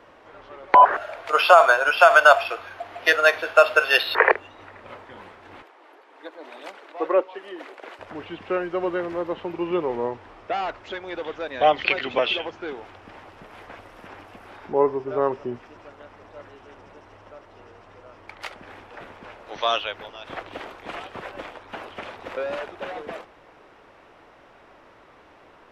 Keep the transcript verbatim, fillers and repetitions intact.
Ruszamy, ruszamy naprzód. Kierunek trzysta czterdzieści. To bratczyki, musisz przejąć dowodzenie nad naszą drużyną, no. Tak, przejmuję dowodzenie. Zamki grubasie. Bardzo te zamki. Uważaj, bo na nie. E, tutaj